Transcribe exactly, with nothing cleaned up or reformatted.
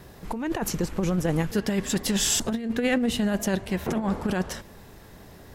dokumentacji do sporządzenia. Tutaj przecież orientujemy się na cerkiew, tą akurat